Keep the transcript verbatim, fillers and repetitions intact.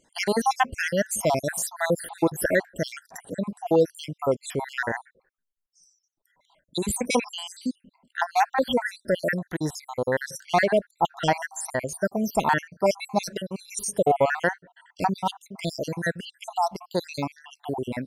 除了盘旋和负责的中国进口出口。Basically, a laboratory and resource startup appliances na kung saan pwede natin i-store ang mga natin na bigyan natin kailangan gawin